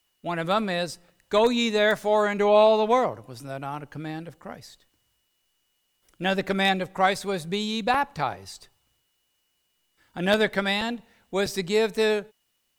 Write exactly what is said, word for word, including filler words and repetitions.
One of them is, go ye therefore into all the world. Was that not a command of Christ? Another command of Christ was, be ye baptized. Another command was to give to